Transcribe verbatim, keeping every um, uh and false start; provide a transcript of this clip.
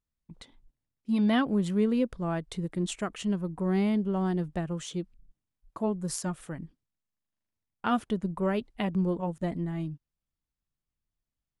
The amount was really applied to the construction of a grand line of battleship called the Suffren, after the great admiral of that name.